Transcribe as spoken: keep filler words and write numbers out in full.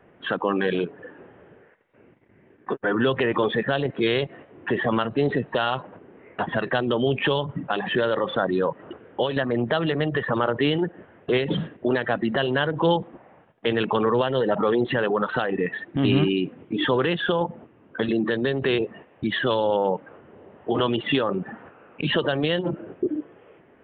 o sea, con el, con el bloque de concejales que, que San Martín se está acercando mucho a la ciudad de Rosario. Hoy, lamentablemente, San Martín es una capital narco en el conurbano de la provincia de Buenos Aires. Uh-huh. y, y sobre eso el intendente hizo una omisión. Hizo también